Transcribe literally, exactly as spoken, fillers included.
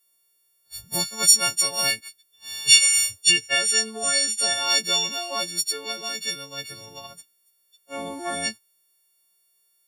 What's not to like? As in ways that I don't know, I just do, I like it, I like it a lot. Alright.